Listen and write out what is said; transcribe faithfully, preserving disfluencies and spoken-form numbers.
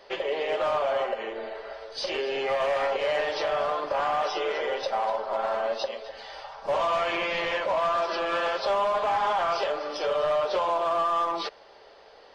未来日，七月延生大学敲开心，我与我子走大行者中。